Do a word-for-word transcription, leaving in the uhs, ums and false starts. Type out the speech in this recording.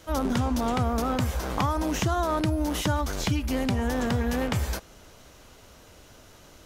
Haman anuşan uşaq çiğnenir